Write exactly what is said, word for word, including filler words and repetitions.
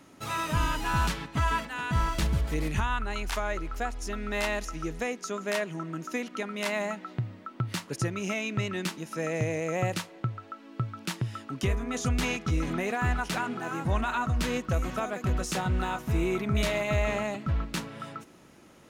Fyrir hana ég færi hvert sem er, því ég veit svo vel hún mun fylgja mér hvert sem í heiminum ég fer. Hún gefur mér svo mikið, meira en allt annað. Ég vona að hún vita að hún þarf ekkert að sanna fyrir mér.